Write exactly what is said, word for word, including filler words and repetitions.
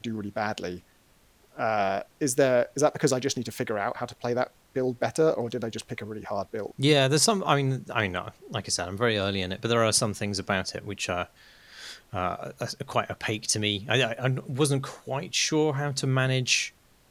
do really badly. Uh, is there is that because I just need to figure out how to play that build better, or did I just pick a really hard build? Yeah, there's some. I mean, I mean, like I said, I'm very early in it, but there are some things about it which are, uh, are quite opaque to me. I, I wasn't quite sure how to manage